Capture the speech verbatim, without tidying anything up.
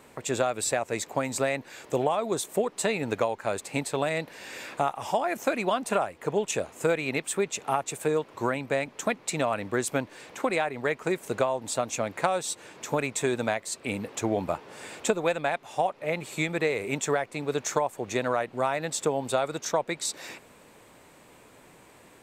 Temperatures over southeast Queensland. The low was fourteen in the Gold Coast hinterland. Uh, a high of thirty-one today. Caboolture, thirty in Ipswich, Archerfield, Greenbank, twenty-nine in Brisbane, twenty-eight in Redcliffe, the Gold and Sunshine Coast, twenty-two the max in Toowoomba. To the weather map, hot and humid air interacting with a trough will generate rain and storms over the tropics.